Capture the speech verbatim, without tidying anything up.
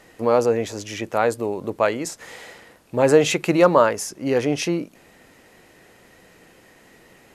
as maiores agências digitais do, do país, mas a gente queria mais, e a gente